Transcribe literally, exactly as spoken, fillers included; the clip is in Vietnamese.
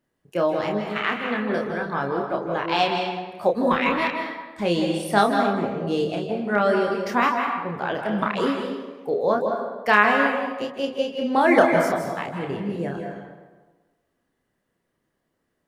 Chồn, em thả cái năng lượng ra ngoài vũ trụ là em khủng hoảng á, thì sớm hay muộn gì em cũng rơi vô cái trap, còn gọi là cái bẫy của cái cái cái cái cái mới lộn xộn tại thời điểm bây giờ.